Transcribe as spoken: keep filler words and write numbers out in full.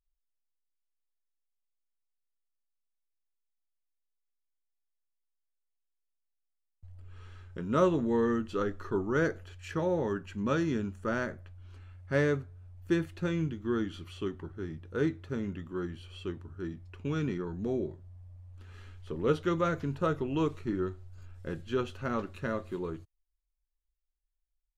In other words, a correct charge may in fact have fifteen degrees of superheat, eighteen degrees of superheat, twenty or more. So let's go back and take a look here at just how to calculate.